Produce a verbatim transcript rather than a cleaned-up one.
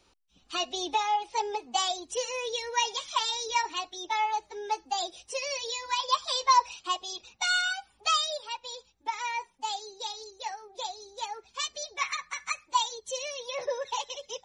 Happy birthday to you, and you hey yo. Happy birthday to you, and you hey bo. Happy birthday, happy birthday, yay yo, yay yo. Happy birthday to you.